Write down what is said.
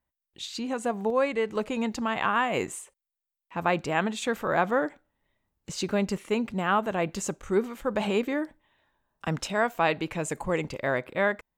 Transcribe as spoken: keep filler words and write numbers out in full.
She has avoided looking into my eyes. Have I damaged her forever? Is she going to think now that I disapprove of her behavior? I'm terrified because, according to Eric Eric,